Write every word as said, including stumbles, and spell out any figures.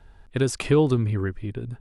"It has killed him," he repeated.